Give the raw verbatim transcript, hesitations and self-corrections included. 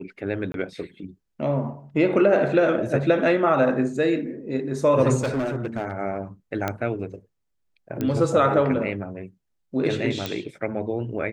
والكلام اللي بيحصل فيه. اه، هي كلها افلام زي افلام قايمه على ازاي الاثاره، زي بس المسلسل احنا. بتاع العتاولة ده. ومسلسل المسلسل ده كان عتاوله. قايم على ايه؟ كان وايش قايم على ايه ايش في رمضان وقايم